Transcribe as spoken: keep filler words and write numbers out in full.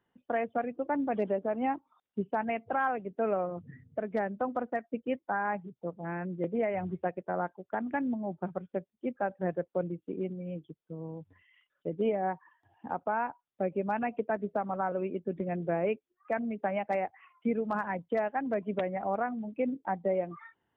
Pressure itu kan pada dasarnya bisa netral gitu loh, tergantung persepsi kita gitu kan. Jadi ya yang bisa kita lakukan kan mengubah persepsi kita terhadap kondisi ini gitu. Jadi ya apa bagaimana kita bisa melalui itu dengan baik kan, misalnya kayak di rumah aja kan bagi banyak orang mungkin ada yang